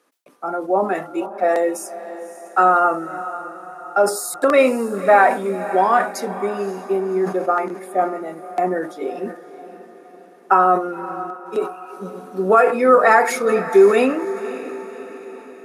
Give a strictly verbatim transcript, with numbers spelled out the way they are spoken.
on a woman because um, assuming that you want to be in your divine feminine energy, um, it, what you're actually doing